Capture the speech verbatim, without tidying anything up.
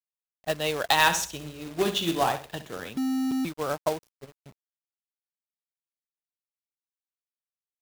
and they were asking you, would you like a drink? You were hosting.